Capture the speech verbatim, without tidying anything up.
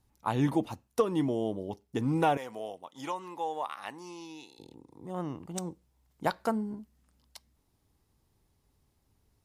알고 봤더니 뭐, 뭐 옛날에 뭐 막 이런 거 아니면 그냥 약간